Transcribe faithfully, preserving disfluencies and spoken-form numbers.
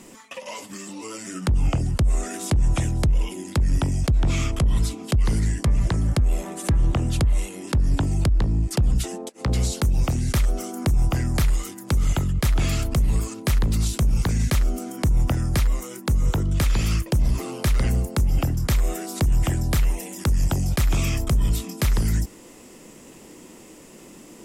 I've been laying all night thinking about you, contemplating all the wrong feelings about you. Time to get this money and then I'll be right back. Gotta get this money and then I'll be right back. I've been laying all night thinking about you, contemplating.